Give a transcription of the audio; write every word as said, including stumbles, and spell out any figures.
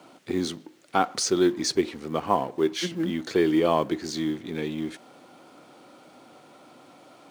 who's absolutely speaking from the heart, which mm-hmm. you clearly are, because you you know you've